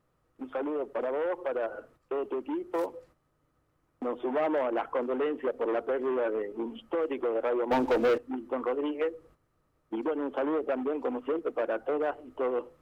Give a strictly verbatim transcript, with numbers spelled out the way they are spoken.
Un saludo para vos, para todo tu equipo. Nos sumamos a las condolencias por la pérdida de un histórico de Radio Monk como es Milton Rodríguez. Y bueno, un saludo también, como siempre, para todas y todos